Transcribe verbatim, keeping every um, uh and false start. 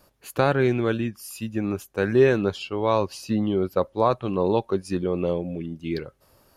Старый инвалид, сидя на столе, нашивал в синюю заплату на локоть зеленого мундира.